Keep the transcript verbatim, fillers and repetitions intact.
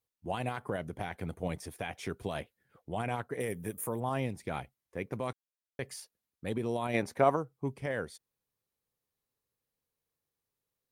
Why not grab the pack and the points if that's your play? Why not for Lions guy? Take the Bucs six. Maybe the Lions cover. Who cares?